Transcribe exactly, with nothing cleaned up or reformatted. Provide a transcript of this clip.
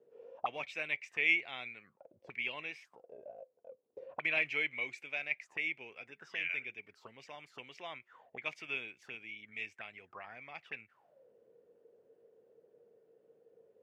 I watched N X T, and to be honest, I mean, I enjoyed most of N X T, but I did the same yeah. thing I did with SummerSlam. SummerSlam, we got to the to the Miz Daniel Bryan match, and